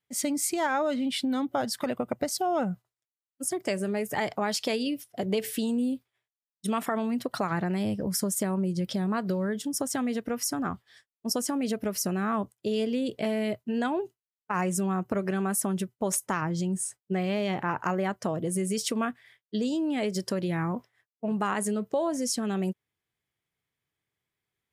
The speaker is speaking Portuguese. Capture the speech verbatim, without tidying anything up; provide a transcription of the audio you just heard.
essencial, a gente não pode escolher qualquer pessoa. Com certeza, mas eu acho que aí define de uma forma muito clara, né? O social media que é amador de um social media profissional. Um social media profissional, ele é, não faz uma programação de postagens, né, aleatórias. Existe uma linha editorial com base no posicionamento